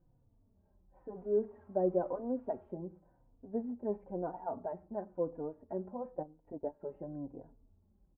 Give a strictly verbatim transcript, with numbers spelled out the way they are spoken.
Seduced by their own reflections, visitors cannot help but snap photos and post them to their social media.